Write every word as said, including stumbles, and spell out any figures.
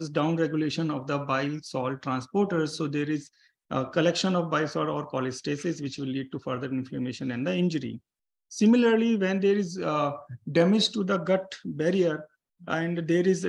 down regulation of the bile salt transporters. So there is a collection of bile salt or cholestasis, which will lead to further inflammation and the injury. Similarly, when there is uh, damage to the gut barrier and there is